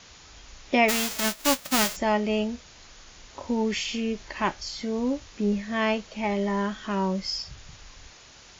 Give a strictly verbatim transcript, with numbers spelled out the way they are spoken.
There is a food court selling Kushikatsu behind Kayla's house.